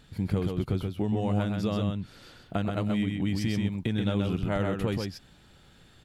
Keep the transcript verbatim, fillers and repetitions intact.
can coach because, because we're more hands-on, and, and, and we, we see him in and out of the parlour twice.